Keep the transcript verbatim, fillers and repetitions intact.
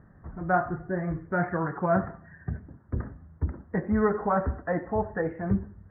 about this thing, special request. If you request a pull station